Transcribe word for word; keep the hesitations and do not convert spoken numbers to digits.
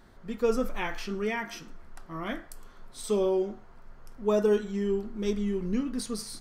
because of action reaction. All right. So whether you maybe you knew this was